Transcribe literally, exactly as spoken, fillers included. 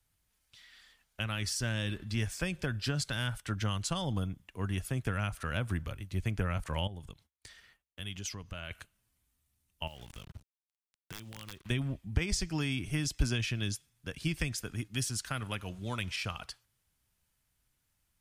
And I said, do you think they're just after John Solomon, or do you think they're after everybody? Do you think they're after all of them? And he just wrote back, all of them. They want to, they basically, his position is that he thinks that he, this is kind of like a warning shot.